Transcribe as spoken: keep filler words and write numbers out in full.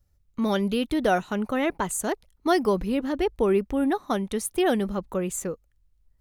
মন্দিৰটো দৰ্শন কৰাৰ পাছত মই গভীৰভাৱে পৰিপূৰ্ণ সন্তুষ্টিৰ অনুভৱ কৰিছোঁ।